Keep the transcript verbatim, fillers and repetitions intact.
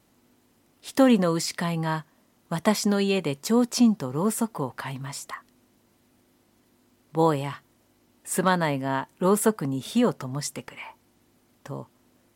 一人の牛飼いが私の家で提灯とろうそくを買いました。坊や、すまないがろうそくに火を灯してくれ、と